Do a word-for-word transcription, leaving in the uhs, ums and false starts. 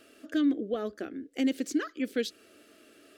Welcome, welcome. And if it's not your first